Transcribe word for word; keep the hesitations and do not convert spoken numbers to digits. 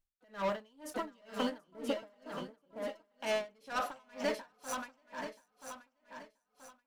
Na hora nem respondi. Eu falei, não, não, não, não. É, deixa ela falar mais detalhes, falar mais detalhes, falar mais detalhes, falar mais